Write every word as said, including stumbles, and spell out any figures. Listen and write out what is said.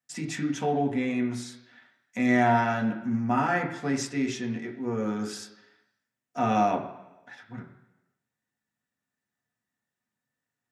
sixty-two total games, and my PlayStation, it was uh what